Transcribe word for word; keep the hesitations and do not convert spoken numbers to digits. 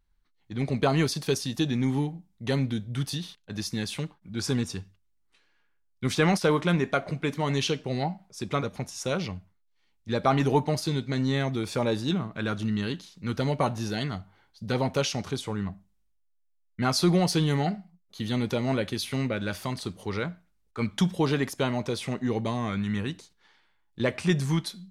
Et donc ont permis aussi de faciliter des nouveaux gammes de, d'outils à destination de ces métiers. Donc finalement, Slide.Clam n'est pas complètement un échec pour moi, c'est plein d'apprentissage. Il a permis de repenser notre manière de faire la ville à l'ère du numérique, notamment par le design, davantage centré sur l'humain. Mais un second enseignement, qui vient notamment de la question bah, de la fin de ce projet, comme tout projet d'expérimentation urbain euh, numérique, la clé de voûte